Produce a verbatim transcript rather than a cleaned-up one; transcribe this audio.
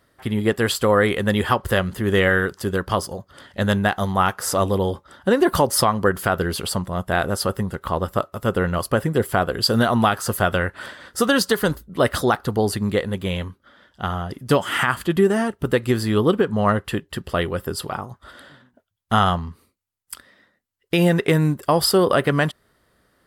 Can you get their story, and then you help them through their through their puzzle, and then that unlocks a little. I think they're called songbird feathers or something like that. That's what I think they're called. I thought I thought they were notes, but I think they're feathers, and it unlocks a feather. So there's different like collectibles you can get in the game. Uh, you don't have to do that, but that gives you a little bit more to to play with as well. Um, and and also like I mentioned,